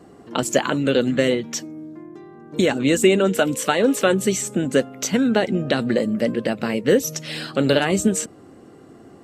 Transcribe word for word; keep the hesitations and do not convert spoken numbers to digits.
aus der anderen Welt. Ja, wir sehen uns am zweiundzwanzigsten September in Dublin, wenn du dabei bist, und reisen